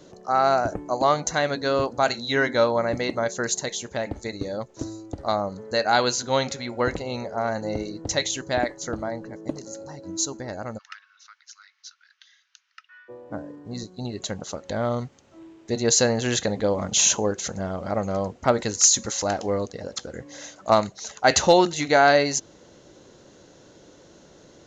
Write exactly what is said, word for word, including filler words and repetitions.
uh, a long time ago, about a year ago, when I made my first texture pack video, um, that I was going to be working on a texture pack for Minecraft. And it's lagging so bad. I don't know why the fuck it's lagging so bad. Alright, music, you need to turn the fuck down. Video settings, we're just gonna go on short for now. I don't know, probably because it's super flat world. Yeah, that's better. Um, I told you guys